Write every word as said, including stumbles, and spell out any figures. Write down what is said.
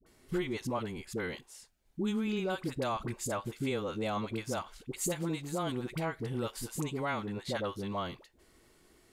Previous modding experience. We really like the dark and stealthy feel that the armor gives off. It's definitely designed with a character who loves to sneak around in the shadows in mind.